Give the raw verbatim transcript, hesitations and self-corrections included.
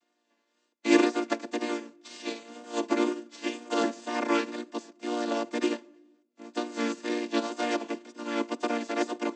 Y resulta que tenía un chingo, pero un chingo de sarro en el positivo de la batería. Entonces eh, yo no sabía por qué pues, no me había puesto a revisar eso, pero